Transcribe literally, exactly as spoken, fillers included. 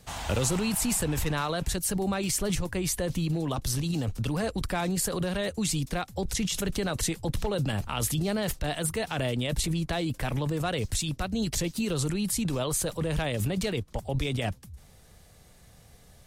Rozhodující semifinále před sebou mají sledge hokejisté týmu Lab Zlín. Druhé utkání se odehraje už zítra o tři čtvrtě na tři odpoledne a Zlíňané v P S G aréně přivítají Karlovy Vary. Případný třetí rozhodující duel se odehraje v neděli po obědě.